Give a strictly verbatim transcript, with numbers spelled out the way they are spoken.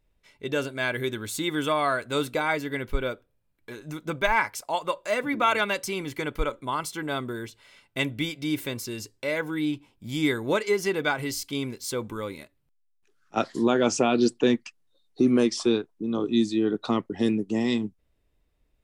It doesn't matter who the receivers are. Those guys are going to put up the, the backs. All the, everybody on that team is going to put up monster numbers and beat defenses every year. What is it about his scheme that's so brilliant? I, like I said, I just think he makes it, you know, easier to comprehend the game.